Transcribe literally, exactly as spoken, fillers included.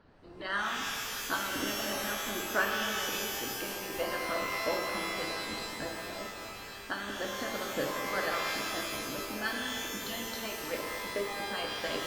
Now, um, we're going to have some Friday ladies. It's going to be better for all competitions, okay? Um, let's have a look at what else is happening. With money, don't take risks. Best to play it safe.